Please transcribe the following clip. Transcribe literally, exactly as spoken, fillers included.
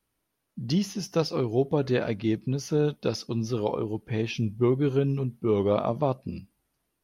Dies ist das Europa der Ergebnisse, das unsere europäischen Bürgerinnen und Bürger erwarten.